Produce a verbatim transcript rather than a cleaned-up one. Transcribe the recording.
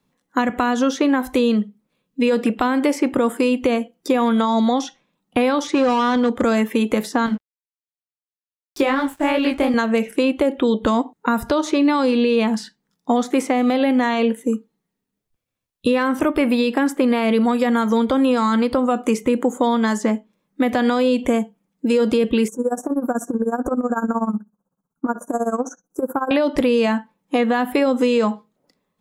αρπάζουσιν αυτήν, διότι πάντες οι προφήτε και ο νόμος έως Ιωάννου προεφήτευσαν. Και αν θέλετε να δεχθείτε τούτο, αυτός είναι ο Ηλίας, ώστις έμελε να έλθει. Οι άνθρωποι βγήκαν στην έρημο για να δουν τον Ιωάννη τον βαπτιστή που φώναζε «Μετανοείτε, διότι επλησίασαν η βασιλεία των ουρανών». Ματθαίος, κεφάλαιο τρία, εδάφιο δύο.